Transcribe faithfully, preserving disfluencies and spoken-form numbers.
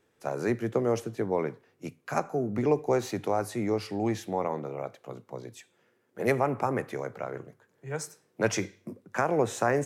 staza i pri tome oštetio bolid. I kako u bilo kojoj situaciji još Lewis mora onda da vrati poziciju? Meni je van pameti ovaj pravilnik. Jeste? Znači, Carlos Sainz